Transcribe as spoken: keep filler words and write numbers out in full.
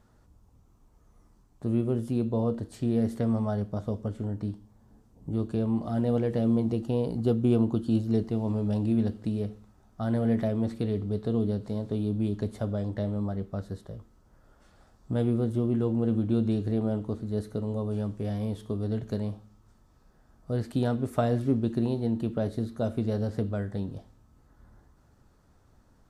तो व्यूअर्स ये बहुत अच्छी है इस टाइम हमारे पास अपॉर्चुनिटी, जो कि हम आने वाले टाइम में देखें, जब भी हम कोई चीज़ लेते हैं वो हमें महंगी भी लगती है, आने वाले टाइम में इसके रेट बेहतर हो जाते हैं। तो ये भी एक अच्छा बाइंग टाइम है हमारे पास इस टाइम। मैं व्यूअर्स जो भी लोग मेरे वीडियो देख रहे हैं मैं उनको सजेस्ट करूँगा वो यहाँ पे आएँ, इसको विजिट करें। और इसकी यहाँ पे फाइल्स भी बिक रही हैं जिनकी प्राइसेस काफ़ी ज़्यादा से बढ़ रही हैं।